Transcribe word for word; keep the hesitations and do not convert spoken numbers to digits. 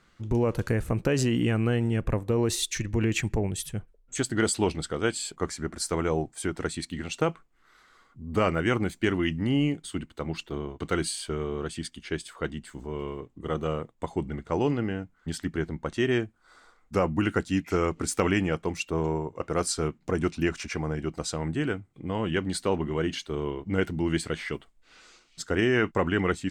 была такая фантазия, и она не оправдалась чуть более чем полностью? Честно говоря, сложно сказать, как себе представлял все это российский Генштаб. Да, наверное, в первые дни, судя по тому, что пытались российские части входить в города походными колоннами, несли при этом потери, да, были какие-то представления о том, что операция пройдет легче, чем она идет на самом деле, но я бы не стал бы говорить, что на это был весь расчет. Скорее, проблемы российской